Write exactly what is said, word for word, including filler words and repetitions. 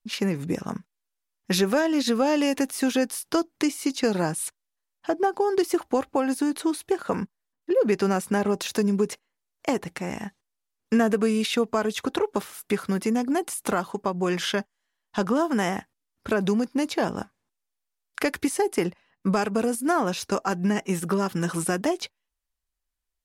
Мужчины в белом. Жевали-жевали этот сюжет сто тысяч раз. Однако он до сих пор пользуется успехом. Любит у нас народ что-нибудь этакое. Надо бы еще парочку трупов впихнуть и нагнать страху побольше. А главное — продумать начало. Как писатель, Барбара знала, что одна из главных задач